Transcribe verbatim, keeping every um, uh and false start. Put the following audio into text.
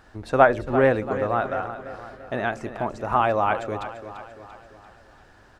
So that is really good, I like that. And it actually points to the highlights, which